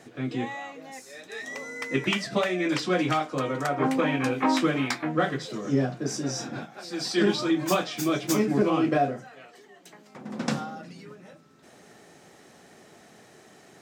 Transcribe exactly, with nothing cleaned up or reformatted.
Thank you. A beats playing in a sweaty hot club. I'd rather play in a sweaty record store. Yeah, this is... This is seriously much, much, much more fun. Infinitely better.